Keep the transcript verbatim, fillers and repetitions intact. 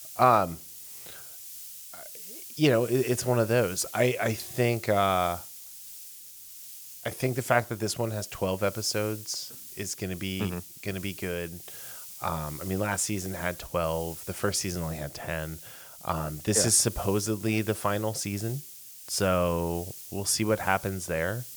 Um, you know, it, it's one of those. I, I think, uh, I think the fact that this one has twelve episodes is going to be, mm-hmm. going to be good. Um, I mean, last season had twelve. The first season only had ten. Um, this yeah. is supposedly the final season. So we'll see what happens there.